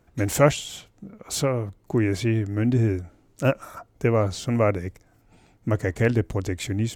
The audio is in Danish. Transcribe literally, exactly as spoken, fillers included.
Men først, så kunne jeg sige myndighed. Ah, det var, sådan var det ikke. Man kan kalde det protektionisme.